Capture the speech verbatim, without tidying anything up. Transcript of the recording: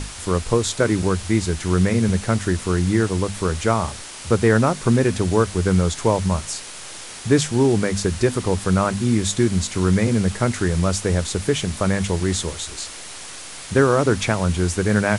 for a post-study work visa to remain in the country for a year to look for a job, but they are not permitted to work within those twelve months. This rule makes it difficult for non-E U students to remain in the country unless they have sufficient financial resources. There are other challenges that international